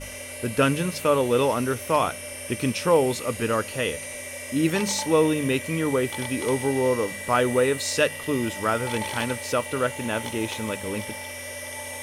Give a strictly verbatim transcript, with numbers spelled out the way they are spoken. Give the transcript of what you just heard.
The dungeons felt a little underthought, the controls a bit archaic. Even slowly making your way through the overworld of, by way of set clues rather than kind of self-directed navigation like A Link Between